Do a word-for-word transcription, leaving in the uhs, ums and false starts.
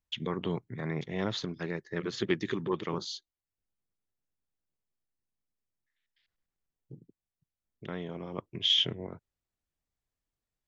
برضو يعني هي نفس الحاجات، هي بس بيديك البودرة بس. ايوه، لا لا مش